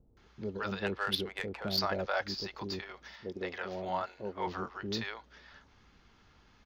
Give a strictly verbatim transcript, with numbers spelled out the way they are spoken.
For the inverse, we get cosine of x is equal to negative one over root two.